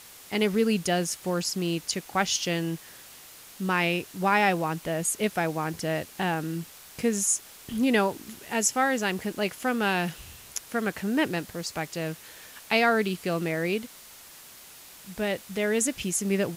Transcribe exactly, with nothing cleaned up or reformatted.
And it really does force me to question my why I want this, if I want it. Um, 'cause, you know, as far as I'm con- like from a from a commitment perspective, I already feel married, but there is a piece of me that